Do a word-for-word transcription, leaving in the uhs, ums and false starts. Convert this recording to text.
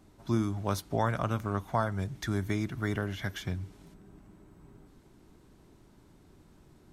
Blue was born out of a requirement to evade radar detection.